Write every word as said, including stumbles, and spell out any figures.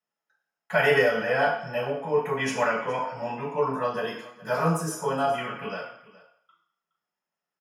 Karibe aldea neguko turismorako munduko lurralderik garrantzizkoena bihurtu da.